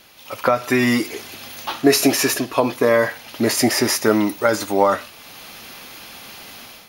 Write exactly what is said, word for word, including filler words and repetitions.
I've got the misting system pump there, misting system reservoir.